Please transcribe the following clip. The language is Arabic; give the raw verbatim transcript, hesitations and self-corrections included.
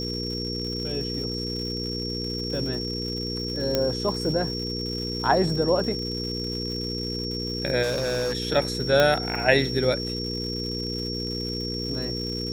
ماشي يا اسطى تمام. آه الشخص ده عايش دلوقتي؟ آه الشخص ده عايش دلوقتي.